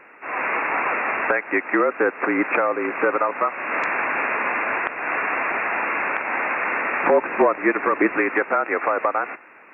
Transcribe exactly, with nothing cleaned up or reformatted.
Thank you, Q S at three Charlie seven Alpha. Fox one, uniform Italy, Japan, you're five by nine.